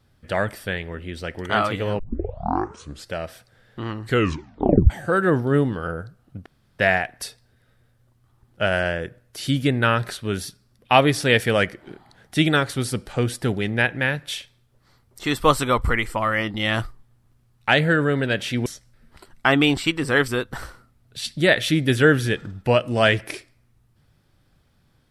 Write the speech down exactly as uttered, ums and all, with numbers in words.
Dark thing where he was like, we're going to oh, take yeah. a little some stuff. Because mm-hmm. I heard a rumor that uh, Tegan Nox was... Obviously, I feel like Tegan Nox was supposed to win that match. She was supposed to go pretty far in, yeah. I heard a rumor that she was... I mean, she deserves it. Yeah, she deserves it, but like...